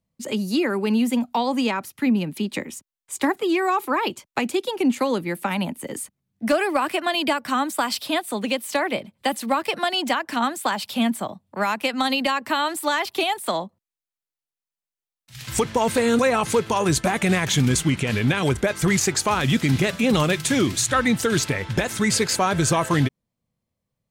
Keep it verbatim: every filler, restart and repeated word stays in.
a year when using all the app's premium features. Start the year off right by taking control of your finances. Go to rocketmoney.com slash cancel to get started. That's rocketmoney.com slash cancel. rocketmoney.com slash cancel. Football fan, playoff football is back in action this weekend, and now with Bet three sixty-five, you can get in on it too. Starting Thursday, Bet three sixty-five is offering